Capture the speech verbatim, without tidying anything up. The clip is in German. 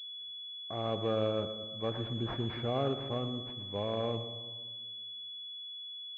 Aber was ich ein bisschen schade fand, war,